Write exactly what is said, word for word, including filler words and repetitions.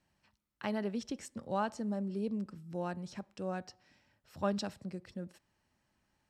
einer der wichtigsten Orte in meinem Leben geworden. Ich habe dort Freundschaften geknüpft.